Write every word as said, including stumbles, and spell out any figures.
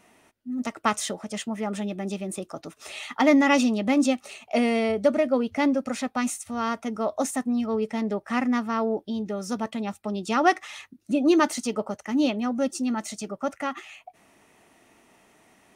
No, tak patrzył, chociaż mówiłam, że nie będzie więcej kotów. Ale na razie nie będzie. E, Dobrego weekendu, proszę Państwa, tego ostatniego weekendu karnawału i do zobaczenia w poniedziałek. Nie, nie ma trzeciego kotka. Nie, miał być, nie ma trzeciego kotka.